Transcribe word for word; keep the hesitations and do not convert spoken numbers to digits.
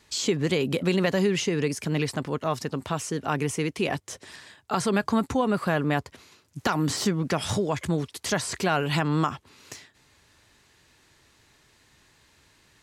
tjurig. Vill ni veta hur tjurig så kan ni lyssna på vårt avsnitt om passiv aggressivitet. Alltså om jag kommer på mig själv med att dammsuga hårt mot trösklar hemma.